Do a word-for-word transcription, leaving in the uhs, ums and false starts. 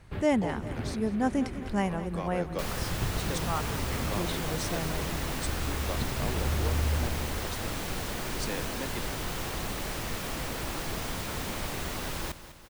There now, you have nothing to complain of in the way of looks, she remarked at the completion of the ceremony.